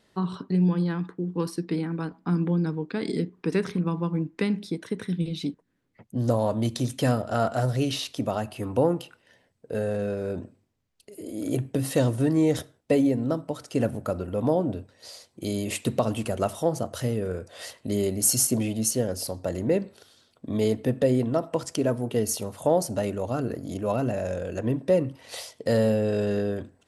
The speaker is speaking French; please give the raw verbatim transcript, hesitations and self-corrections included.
avoir les moyens pour euh, se payer un, ba- un bon avocat et peut-être il va avoir une peine qui est très très rigide. Non, mais quelqu'un, un, un riche qui braque une banque, euh, il peut faire venir payer n'importe quel avocat de le monde. Et je te parle du cas de la France. Après, euh, les, les systèmes judiciaires ne sont pas les mêmes. Mais il peut payer n'importe quel avocat ici en France, bah, il aura, il aura la, la même peine. Euh,